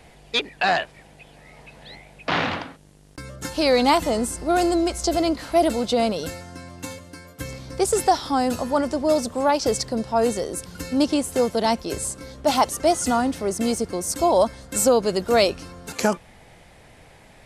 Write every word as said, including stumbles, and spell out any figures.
in Earth. Here in Athens, we're in the midst of an incredible journey. This is the home of one of the world's greatest composers, Mikis Theodorakis, perhaps best known for his musical score, Zorba the Greek.